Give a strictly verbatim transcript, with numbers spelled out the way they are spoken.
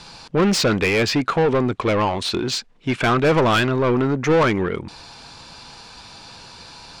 One Sunday, as he called on the Clarences, he found Eveline alone in the drawing-room.